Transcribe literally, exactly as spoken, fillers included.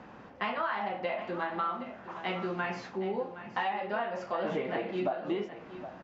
I know I have debt to my mom and to my school. I don't have a scholarship okay, like you. But this